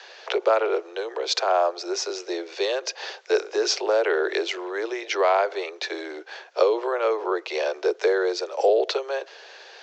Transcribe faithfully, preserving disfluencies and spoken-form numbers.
about it numerous times. This is the event that this letter is really driving to over and over again, that there is an ultimate